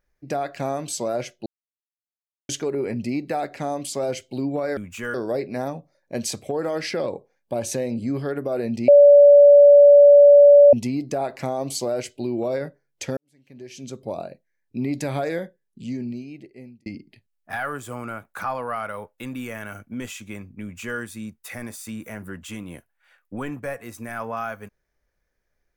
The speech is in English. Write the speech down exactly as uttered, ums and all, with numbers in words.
Indeed.com slash Blue. Just go to Indeed.com slash Blue Wire right now and support our show by saying you heard about Indeed. Indeed.com slash Blue Wire. Terms and conditions apply. Need to hire? You need Indeed. Arizona, Colorado, Indiana, Michigan, New Jersey, Tennessee, and Virginia. WynnBET is now live in